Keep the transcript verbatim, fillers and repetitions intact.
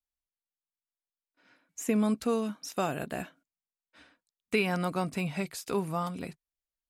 Simontault svarade: Det är någonting högst ovanligt.